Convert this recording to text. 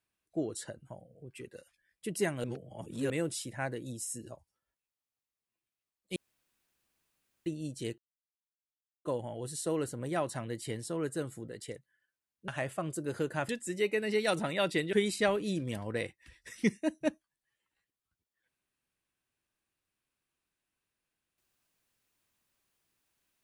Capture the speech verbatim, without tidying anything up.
过程哦，我觉得就这样而磨哦，也没有其他的意思哦。利益结构哦，我是收了什么药厂的钱，收了政府的钱，那还放这个喝咖啡，就直接跟那些药厂要钱，就推销疫苗嘞。